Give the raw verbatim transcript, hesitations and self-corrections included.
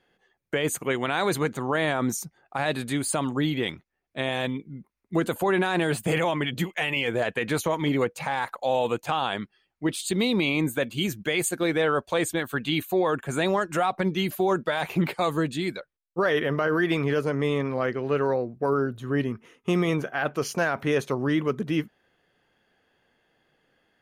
basically, when I was with the Rams, I had to do some reading. And with the 49ers, they don't want me to do any of that. They just want me to attack all the time, which to me means that he's basically their replacement for Dee Ford because they weren't dropping Dee Ford back in coverage either. Right, and by reading, he doesn't mean like literal words reading. He means at the snap, he has to read what the defense